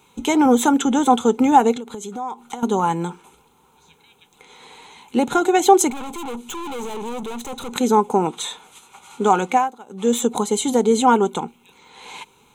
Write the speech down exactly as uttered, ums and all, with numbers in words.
que nous nous sommes tous deux entretenus avec le président Erdogan. Les préoccupations de sécurité de tous les alliés doivent être prises en compte dans le cadre de ce processus d'adhésion à l'OTAN.